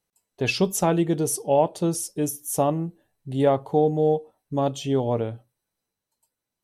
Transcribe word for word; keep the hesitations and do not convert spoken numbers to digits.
Der Schutzheilige des Ortes ist San Giacomo Maggiore.